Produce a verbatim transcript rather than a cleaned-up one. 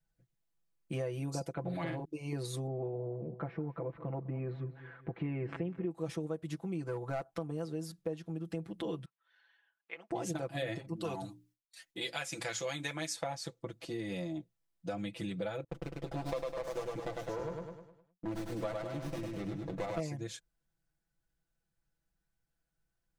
E aí o gato acaba Como ficando é? obeso, o cachorro acaba ficando obeso, porque sempre o cachorro vai pedir comida. O gato também às vezes pede comida o tempo todo. Ele não pode Exa- dar comida o É, tempo todo. não. E, assim, cachorro ainda é mais fácil porque dá uma equilibrada. Porque quando você bota pra fora do cachorro, o gato não entende. O gato se É, deixa.